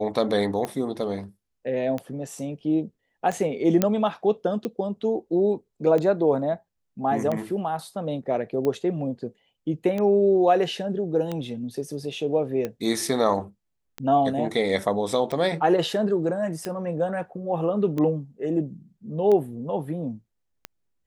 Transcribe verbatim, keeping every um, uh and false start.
Bom também, bom filme também. É um filme assim que, assim, ele não me marcou tanto quanto o Gladiador, né? Mas é um Uhum. filmaço também, cara, que eu gostei muito. E tem o Alexandre o Grande, não sei se você chegou a ver. Esse não. Não, É com né? quem? É famosão também? Alexandre o Grande, se eu não me engano, é com Orlando Bloom. Ele novo, novinho.